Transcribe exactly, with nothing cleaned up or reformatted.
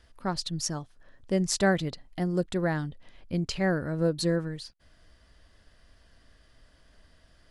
crossed himself, then started and looked around, in terror of observers.